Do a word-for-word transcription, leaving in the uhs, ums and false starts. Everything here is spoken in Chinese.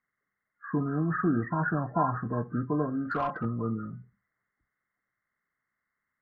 署名是以发现化石的比布勒伊家庭为名。